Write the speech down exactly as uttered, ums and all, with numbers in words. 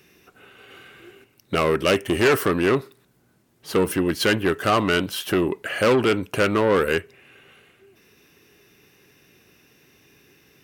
Now, I would like to hear from you, so if you would send your comments to Helden Tenore